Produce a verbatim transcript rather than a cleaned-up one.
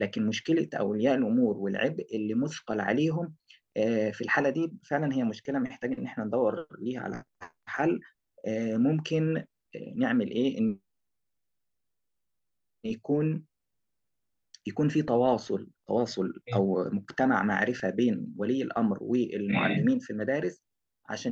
لكن مشكلة أولياء الأمور والعبء اللي مثقل عليهم في الحالة دي فعلا هي مشكلة محتاج إن احنا ندور ليها على حل. ممكن نعمل إيه؟ إن يكون يكون في تواصل تواصل أو مجتمع معرفة بين ولي الأمر والمعلمين في المدارس، عشان